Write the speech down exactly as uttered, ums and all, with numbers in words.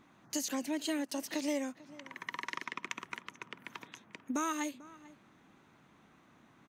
Subscribe to my channel. Talk to you later. Bye.